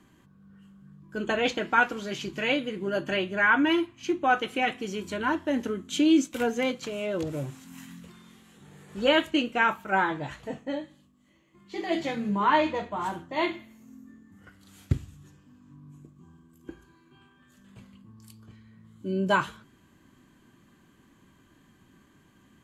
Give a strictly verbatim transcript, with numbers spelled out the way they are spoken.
Cântărește patruzeci și trei virgulă trei grame și poate fi achiziționat pentru cincisprezece euro. Ieftin ca fraga. Și trecem mai departe. Da.